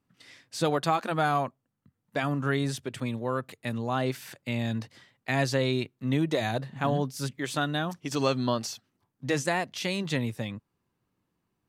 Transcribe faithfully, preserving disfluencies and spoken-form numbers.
So we're talking about boundaries between work and life, and as a new dad, how mm-hmm. old is your son now? He's eleven months. Does that change anything?